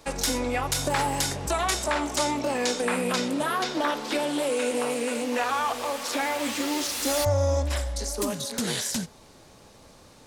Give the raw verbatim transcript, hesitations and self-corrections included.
Your back, don't, don't, don't, baby. I'm not, not your lady. Now I'll tell you so. Just watch me.